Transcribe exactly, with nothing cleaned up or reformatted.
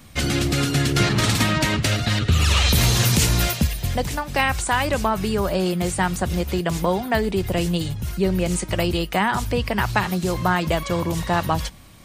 នៅក្នុងការផ្សាយរបស់ V O A នៅសាមសិបនាទីដំបូងនៅរាត្រីនេះយើងមានសេចក្តីរាយការណ៍អំពីគណៈបកនយោបាយដែលចូលរួមការបោះ